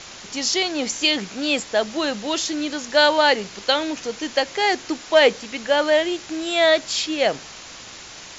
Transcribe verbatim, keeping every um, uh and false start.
в течение всех дней с тобой больше не разговаривать, потому что ты такая тупая, тебе говорить не о чем.